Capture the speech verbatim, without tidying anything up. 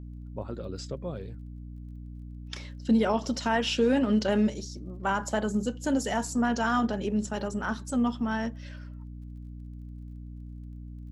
war halt alles dabei. Das finde ich auch total schön und ähm, ich war zwanzig siebzehn das erste Mal da und dann eben zwanzig achtzehn nochmal.